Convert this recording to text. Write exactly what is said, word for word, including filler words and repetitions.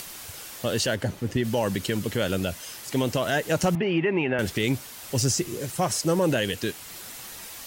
käka till barbecue på kvällen där. Ska man ta, jag tar bilen in, älskling, och så fastnar man där, vet du.